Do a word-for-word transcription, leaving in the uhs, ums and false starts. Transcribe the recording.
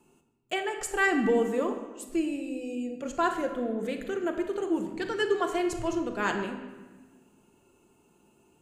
ένα εξτρά εμπόδιο στην προσπάθεια του Βίκτορ να πει το τραγούδι. Και όταν δεν του μαθαίνεις πώς να το κάνει,